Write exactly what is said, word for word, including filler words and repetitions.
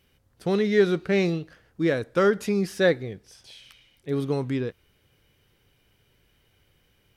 twenty years of pain. We had thirteen seconds. It was going to be the